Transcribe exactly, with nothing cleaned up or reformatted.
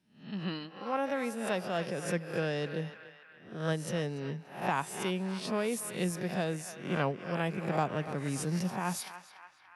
Mm-hmm. One of the reasons I feel like it's a good Lenten fasting choice is because, you know, when I think about like the reason to fast